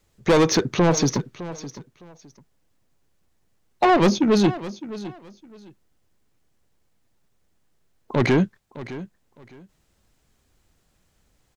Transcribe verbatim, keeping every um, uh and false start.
Plein d'insistants, plein d'insistants, plein d'insistants, plein d'insistants. Ah, vas-y, vas-y, ah, vas-y, vas-y, vas-y, vas-y. Ok, ok, ok.